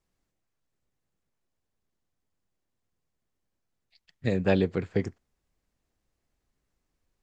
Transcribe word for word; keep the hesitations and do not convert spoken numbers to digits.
Eh, dale, perfecto.